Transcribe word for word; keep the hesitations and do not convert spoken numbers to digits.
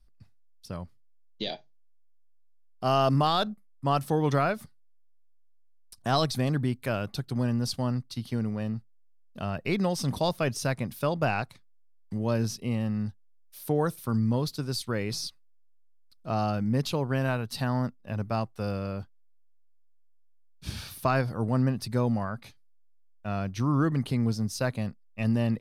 So, yeah. Uh, mod, mod four-wheel drive. Alex Vanderbeek uh, took the win in this one. T Q in a win. Uh, Aiden Olson qualified second, fell back, was in fourth for most of this race. Uh, Mitchell ran out of talent at about the five or one minute to go mark. Uh, Drew Ruben King was in second, and then